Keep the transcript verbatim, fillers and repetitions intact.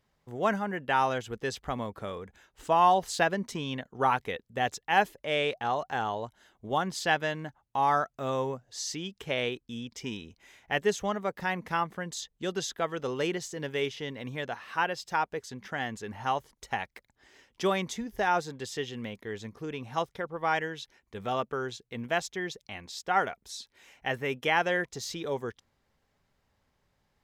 one hundred dollars with this promo code fall seventeen rocket. That's F A L L one seven R O C K E T. At this one-of-a-kind conference, you'll discover the latest innovation and hear the hottest topics and trends in health tech. Join two thousand decision makers, including healthcare providers, developers, investors, and startups, as they gather to see over